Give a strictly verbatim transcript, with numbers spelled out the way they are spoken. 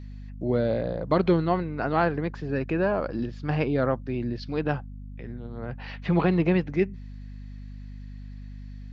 وبرضه من نوع من انواع الريميكس زي كده اللي اسمها ايه يا ربي، اللي اسمه ايه ده، ال- في مغني جامد جدا.